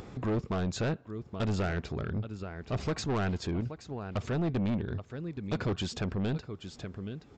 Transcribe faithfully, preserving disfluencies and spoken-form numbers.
growth mindset, growth mindset, a desire to learn, a desire to a flexible attitude, a, flexible attitude, a friendly demeanor, a friendly demeanor, a coach's temperament, a coach's temperament.